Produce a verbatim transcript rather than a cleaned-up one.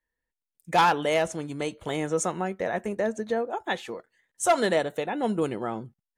God laughs when you make plans or something like that. I think that's the joke. I'm not sure. Something to that effect. I know I'm doing it wrong.